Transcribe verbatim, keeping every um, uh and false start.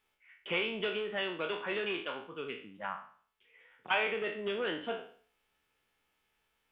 개인적인 사용과도 관련이 있다고 보도했습니다. 바이든 대통령은 첫